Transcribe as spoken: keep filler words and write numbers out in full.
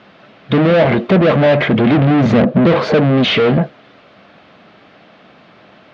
demeure le tabernacle de l'église d'Orsanmichele.